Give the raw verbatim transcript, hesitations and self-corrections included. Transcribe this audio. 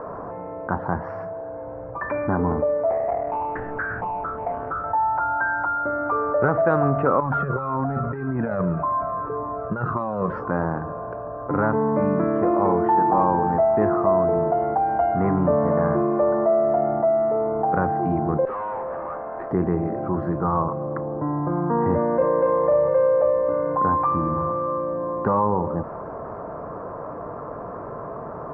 قفس. نمان. رفتم که عاشقانه بمیرم، نخواستند. رفتی که عاشقانه بخوانی، نمیدهند. رفتی و دل روزگار، رفتیم و داغ